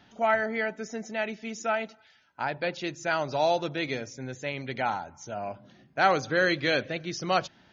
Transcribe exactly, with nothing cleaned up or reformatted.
choir here at the Cincinnati Feast site? I bet you it sounds all the biggest in the same to God. So that was very good. Thank you so much.